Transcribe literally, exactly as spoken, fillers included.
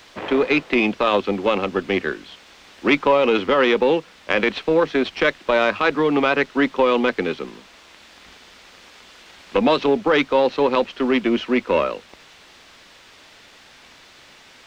to eighteen thousand one hundred meters. Recoil is variable, and its force is checked by a hydropneumatic recoil mechanism. The muzzle brake also helps to reduce recoil.